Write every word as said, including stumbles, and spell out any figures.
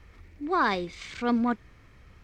Why, from what